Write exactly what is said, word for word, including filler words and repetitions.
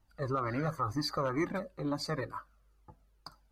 Es la avenida Francisco de Aguirre en La Serena.